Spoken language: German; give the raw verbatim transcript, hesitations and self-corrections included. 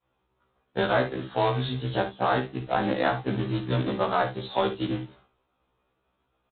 Bereits in vorgeschichtlicher Zeit ist eine erste Besiedlung im Bereich des heutigen